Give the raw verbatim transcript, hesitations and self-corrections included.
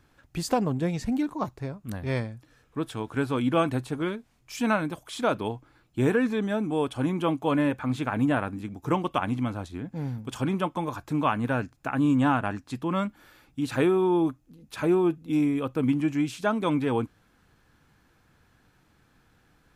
비슷한 논쟁이 생길 것 같아요. 네. 예. 그렇죠. 그래서 이러한 대책을 추진하는데 혹시라도 예를 들면 뭐 전임 정권의 방식 아니냐라든지 뭐 그런 것도 아니지만 사실 음. 뭐 전임 정권과 같은 거 아니라 아니냐랄지 또는 이 자유 자유 이 어떤 민주주의 시장 경제 원